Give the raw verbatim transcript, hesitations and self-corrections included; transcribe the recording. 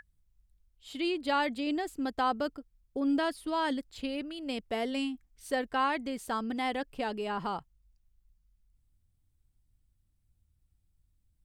श्री जार्जेनस मताबक, उं'दा सुआल छे म्हीने पैह्‌लें सरकार दे सामनै रक्खेआ गेआ हा।